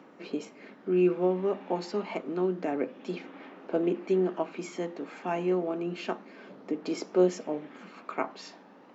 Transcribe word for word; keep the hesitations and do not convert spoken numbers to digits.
his revolver also had no directive permitting officers to fire warning shots to disperse of crowds.